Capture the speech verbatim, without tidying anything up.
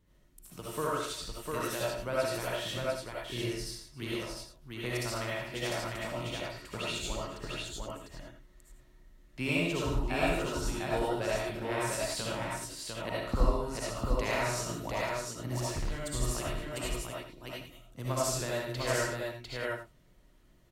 The first, the first step, resurrection, resurrection is real, based on Matthew chapter twenty, verses one to ten. The angel who effortlessly pulled back the massive stone had clothes of dazzling, dazzling, and his appearance was like, like, like lightning. It must have been terror, terror.